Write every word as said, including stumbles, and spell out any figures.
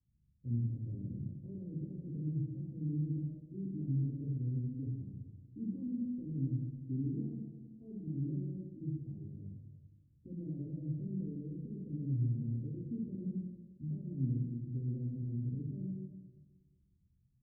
en esta forma. Hora de Cuarto tenemos Casa de Muñecas y La Muerte de un Viajante. Y cómics tenemos Civil War, Old Man Logan y Spider-Man. Yendo a la vereda enfrente de D C tenemos La Muerte de Superman, Batman de, de Dark Knight Returns,